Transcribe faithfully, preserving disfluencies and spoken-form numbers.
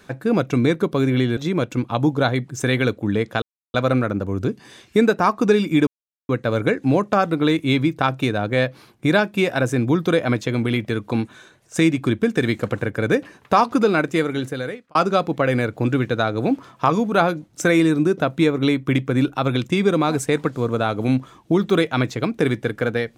கிழக்கு மற்றும் மேற்கு பகுதிகளில் ஜி மற்றும் அபு கிராஹிப் சிறைகளுக்குள்ளே கலவரம் நடந்தபொழுது இந்த தாக்குதலில் ஈடுபட்டவர்கள் மோட்டார்களை ஏவி தாக்கியதாக ஈராக்கிய அரசின் உள்துறை அமைச்சகம் வெளியிட்டிருக்கும் செய்திக்குறிப்பில் தெரிவிக்கப்பட்டிருக்கிறது. தாக்குதல் நடத்தியவர்கள் சிலரை பாதுகாப்பு படையினர் கொன்றுவிட்டதாகவும் அபு கிராஹிப் சிறையிலிருந்து தப்பியவர்களை பிடிப்பதில் அவர்கள் தீவிரமாக செயற்பட்டு வருவதாகவும் உள்துறை அமைச்சகம் தெரிவித்திருக்கிறது.